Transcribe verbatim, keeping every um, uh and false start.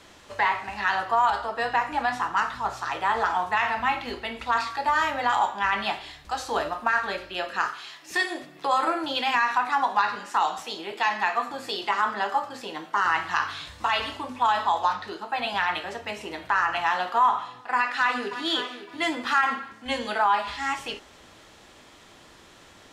แบ็กนะคะแล้วก็ตัวเบลแบ็กเนี่ยมันสามารถถอดสายด้านหลังออกได้ทำให้ถือเป็นคลัชก็ได้เวลาออกงานเนี่ยก็สวยมากๆเลยทีเดียวค่ะซึ่งตัวรุ่นนี้นะคะเขาทำออกมาถึงสองสีด้วยกันค่ะก็คือสีดำแล้วก็คือสีน้ำตาลค่ะใบที่คุณพลอยหอวังถือเข้าไปในงานเนี่ยก็จะเป็นสีน้ำตาลนะคะแล้วก็ราคาอยู่ที่ หนึ่งพันหนึ่งร้อยห้าสิบ